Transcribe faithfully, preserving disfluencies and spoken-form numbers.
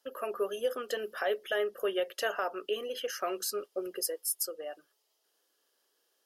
konkurrierenden Pipeline-Projekte haben ähnliche Chancen, umgesetzt zu werden.